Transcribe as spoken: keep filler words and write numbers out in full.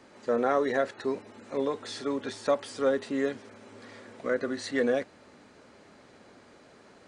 So now we have to look through the substrate here, whether we see an egg.